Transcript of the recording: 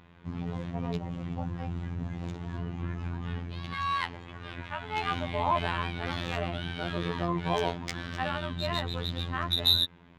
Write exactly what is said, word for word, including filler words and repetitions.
I don't have the ball back. I don't care. I don't, I don't get it. What just happened?